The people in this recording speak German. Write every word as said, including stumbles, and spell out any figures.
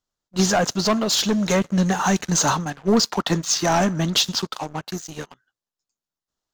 Diese als besonders schlimm geltenden Ereignisse haben ein hohes Potenzial, Menschen zu traumatisieren.